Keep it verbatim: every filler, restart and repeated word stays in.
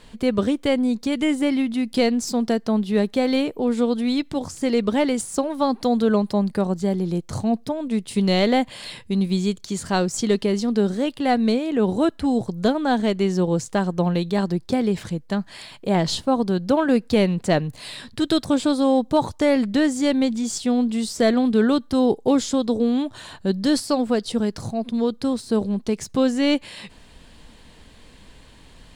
britanniques et des élus du Kent sont attendus à Calais aujourd'hui pour célébrer les cent vingt ans de l'entente cordiale et les trente ans du tunnel. Une visite qui sera aussi l'occasion de réclamer le retour d'un arrêt des Eurostars dans les gares de Calais-Fréthun et Ashford dans le Kent. Tout autre chose au Portel, deuxième édition du salon de l'auto au Chaudron. deux cents voitures et trente motos seront exposées.